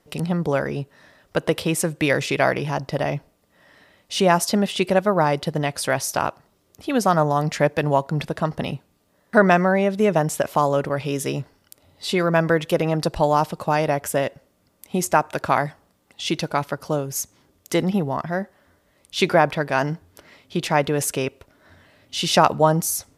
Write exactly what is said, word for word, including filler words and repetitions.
making him blurry, but the case of beer she'd already had today. She asked him if she could have a ride to the next rest stop. He was on a long trip and welcomed the company. Her memory of the events that followed were hazy. She remembered getting him to pull off a quiet exit. He stopped the car. She took off her clothes. Didn't he want her? She grabbed her gun. He tried to escape. She shot once,